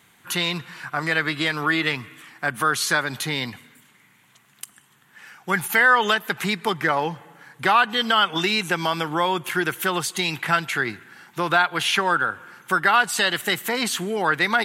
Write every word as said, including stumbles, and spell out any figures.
I'm going to begin reading at verse seventeen. When Pharaoh let the people go, God did not lead them on the road through the Philistine country, though that was shorter. For God said, if they face war, they might